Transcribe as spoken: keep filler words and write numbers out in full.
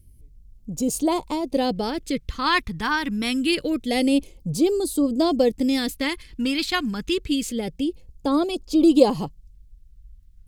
जिसलै हैदराबाद च ठाठदार मैंह्गे होटलै ने जिम सुविधां बरतने आस्तै मेरे शा मती फीस लैती तां में चिड़ी गेआ हा।